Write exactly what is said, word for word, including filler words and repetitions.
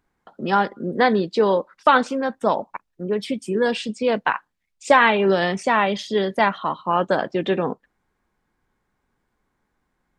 你要那你就放心的走吧，你就去极乐世界吧，下一轮下一世再好好的就这种